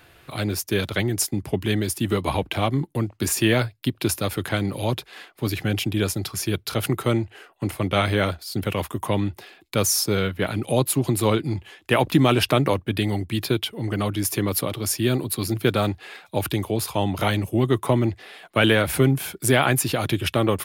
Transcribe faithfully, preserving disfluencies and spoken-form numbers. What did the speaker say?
eines der drängendsten Probleme ist, die wir überhaupt haben. Und bisher gibt es dafür keinen Ort, wo sich Menschen, die das interessiert, treffen können. Und von daher sind wir darauf gekommen, dass wir einen Ort suchen sollten, der optimale Standortbedingungen bietet, um genau dieses Thema zu adressieren. Und so sind wir dann auf den Großraum Rhein-Ruhr gekommen, weil er fünf sehr einzigartige Standorte